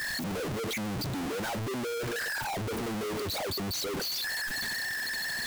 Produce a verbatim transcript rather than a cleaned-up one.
you know, what you need to do. And I've been there. I've definitely made those types of mistakes.